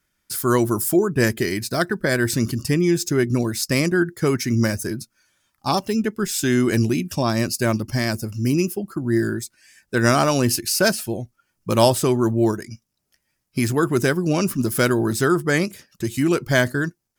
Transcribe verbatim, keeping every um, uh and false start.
For over four decades, Doctor Patterson continues to ignore standard coaching methods, opting to pursue and lead clients down the path of meaningful careers that are not only successful, but also rewarding. He's worked with everyone from the Federal Reserve Bank to Hewlett-Packard,